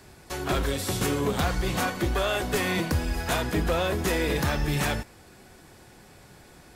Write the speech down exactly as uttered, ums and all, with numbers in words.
I wish you happy, happy birthday, happy birthday, happy, happy